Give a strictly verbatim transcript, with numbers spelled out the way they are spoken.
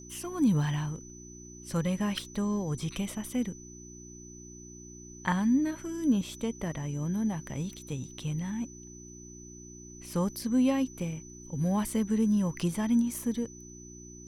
そうに笑う。それが人をおじけさせる。あんな風にしてたら世の中生きていけない。そうつぶやいて思わせぶりに置き去りにする。